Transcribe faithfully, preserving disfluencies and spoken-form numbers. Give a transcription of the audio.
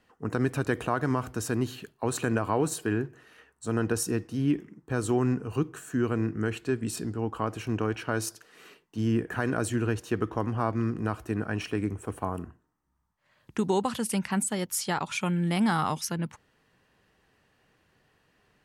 Und damit hat er klargemacht, dass er nicht Ausländer raus will, sondern dass er die Personen rückführen möchte, wie es im bürokratischen Deutsch heißt, die kein Asylrecht hier bekommen haben nach den einschlägigen Verfahren. Du beobachtest den Kanzler jetzt ja auch schon länger, auch seine